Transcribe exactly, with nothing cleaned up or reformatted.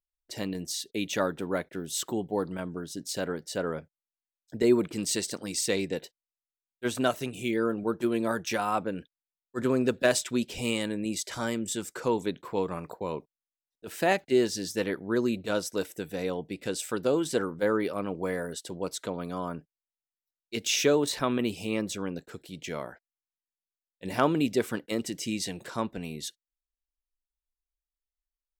superintendents, H R directors, school board members, et cetera, et cetera, they would consistently say that there's nothing here and we're doing our job and we're doing the best we can in these times of COVID, quote unquote. The fact is, is that it really does lift the veil, because for those that are very unaware as to what's going on, it shows how many hands are in the cookie jar and how many different entities and companies